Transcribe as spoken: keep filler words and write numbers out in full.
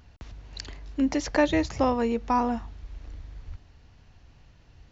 ну ты скажи слово ебало